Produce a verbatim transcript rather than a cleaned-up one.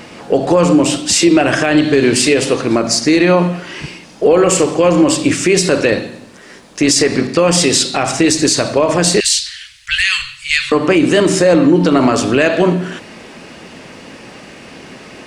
Ο κόσμος σήμερα χάνει περιουσία στο χρηματιστήριο, όλος ο κόσμος υφίσταται τις επιπτώσεις αυτής της απόφασης. Πλέον οι Ευρωπαίοι δεν θέλουν ούτε να μας βλέπουν.